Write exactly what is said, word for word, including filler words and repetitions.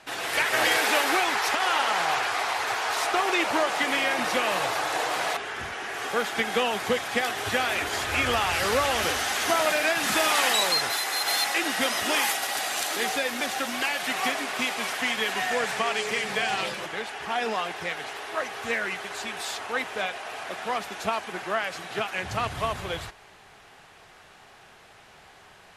That is a Will Todd. Stony Brook in the end zone. First and goal, quick count, Giants. Eli rolling it, throwing it end zone. Incomplete. They say Mister Magic didn't keep his feet in before his body came down. There's pylon cameras right there. You can see him scrape that across the top of the grass, and, John, and Tom Coughlin is